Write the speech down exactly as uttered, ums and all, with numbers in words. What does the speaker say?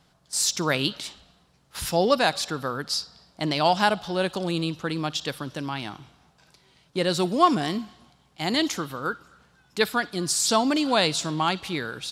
straight, full of extroverts, and they all had a political leaning pretty much different than my own. Yet as a woman, an introvert, different in so many ways from my peers,